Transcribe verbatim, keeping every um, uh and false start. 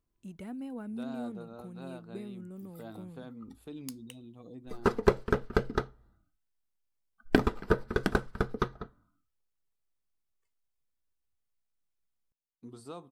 ìdá mẹ́wàá ده mílíọ̀nù ده ده kan ní ده ẹgbẹ̀rún غريب lọ́nà فعلا ọgọ́rùn-ún. فاهم فيلم ده اللي هو ايه ده بالظبط